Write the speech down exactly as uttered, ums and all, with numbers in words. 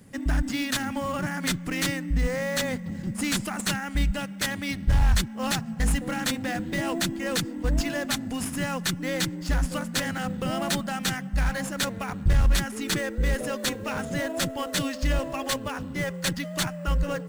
Tenta de namorar, me prender. Se suas amigas quer me dar, ó, desce pra mim, bebel, que eu vou te levar pro céu. Deixa suas pernas bambas, mudar minha cara, esse é meu papel. Vem assim, bebê, sei o que fazer. Seu ponto G, eu vou bater, fica de quatão que eu vou